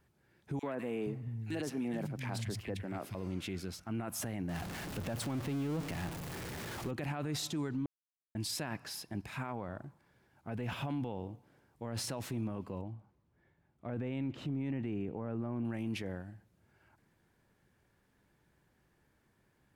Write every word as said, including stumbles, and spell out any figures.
Who are they? And that doesn't mean that if a pastor's kids are not following Jesus. I'm not saying that. But that's one thing you look at. Look at how they steward money and sex and power. Are they humble or a selfie mogul? Are they in community or a lone ranger?